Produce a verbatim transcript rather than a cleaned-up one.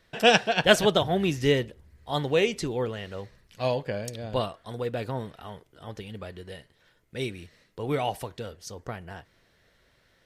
That's what the homies did on the way to Orlando. Oh, okay. Yeah. But on the way back home, I don't, I don't think anybody did that. Maybe. But we were all fucked up, so probably not.